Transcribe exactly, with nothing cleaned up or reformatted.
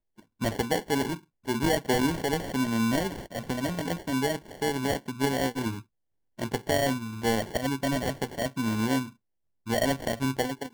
ما صدقت لقيت بيئة كويسة بس من الناس، عشان الناس أصلا بيئة الشغل بيئة كبيرة أوي. أنت بتقعد حوالي تمن عشر ساعات من اليوم، بقالك ساعتين تلاتة